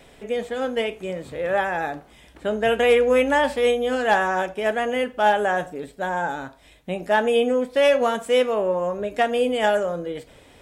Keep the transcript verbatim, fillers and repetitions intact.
Que son de quién serán, son del rey buena señora, que ahora en el palacio está. En camino usted, guancebo, me camine a donde está.